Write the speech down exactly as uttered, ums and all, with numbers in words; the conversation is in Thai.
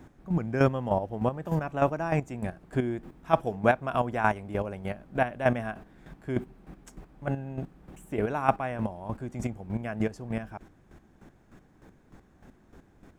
ก็เหมือนเดิมมาหมอผมว่าไม่ต้องนัดแล้วก็ได้จริงๆอ่ะคือถ้าผมแวบมาเอายาอย่างเดียวอะไรเงี้ยได้ได้ไหมฮะคือมันเสียเวลาไปอะหมอคือจริงๆผมงานเยอะช่วงนี้ครับ